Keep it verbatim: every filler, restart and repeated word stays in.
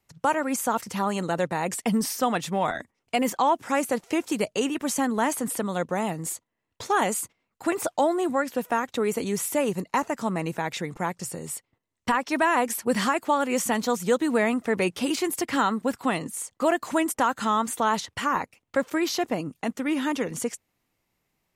buttery soft Italian leather bags, and so much more. And is all priced at fifty to eighty percent less than similar brands. Plus, Quince only works with factories that use safe and ethical manufacturing practices. Pack your bags with high-quality essentials you'll be wearing for vacations to come with Quince. Go to quince.com slash pack for free shipping and three hundred sixty